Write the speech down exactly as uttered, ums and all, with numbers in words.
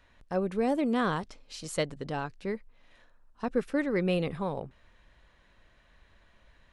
"I would rather not," she said to the doctor. "I prefer to remain at home."